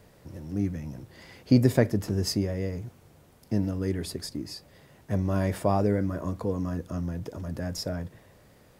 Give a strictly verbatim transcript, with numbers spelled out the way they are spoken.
and leaving. And he defected to the C I A in the later sixties. And my father and my uncle on my, on my, on my dad's side,